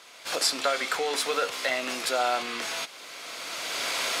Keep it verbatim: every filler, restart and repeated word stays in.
Put some Dobie coils with it and um,